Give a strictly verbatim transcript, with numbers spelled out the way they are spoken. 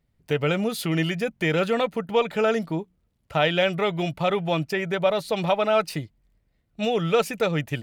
ଯେତେବେଳେ ମୁଁ ଶୁଣିଲି ଯେ ତେର ଜଣ ଫୁଟବଲ ଖେଳାଳିଙ୍କୁ ଥାଇଲାଣ୍ଡର ଗୁମ୍ଫାରୁ ବଞ୍ଚେଇ ଦେବାର ସମ୍ଭାବନା ଅଛି, ମୁଁ ଉଲ୍ଲସିତ ହୋଇଥିଲି।